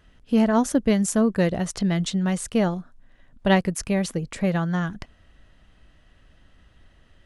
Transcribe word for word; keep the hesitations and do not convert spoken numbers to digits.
He had also been so good as to mention my skill, but I could scarcely trade on that.